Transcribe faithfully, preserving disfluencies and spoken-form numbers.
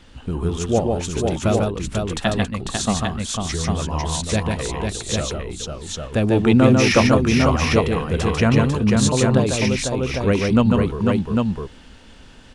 who has watched the development of technical science during the last decade. There will be no shock that a general consolidation of a great number